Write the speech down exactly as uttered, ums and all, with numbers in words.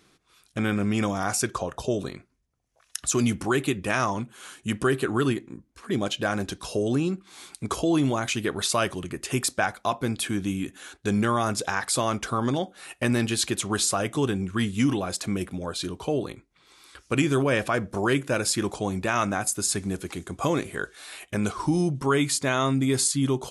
and an amino acid called choline. So when you break it down, you break it really pretty much down into choline, and choline will actually get recycled. It gets takes back up into the, the neuron's axon terminal and then just gets recycled and reutilized to make more acetylcholine. But either way, if I break that acetylcholine down, that's the significant component here. And the who breaks down the acetylcholine